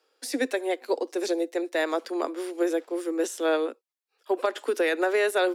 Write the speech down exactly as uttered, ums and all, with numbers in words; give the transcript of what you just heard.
Musí být tak nějak jako otevřený těm tématům, aby vůbec jako vymyslel houpačku, to je jedna věc, ale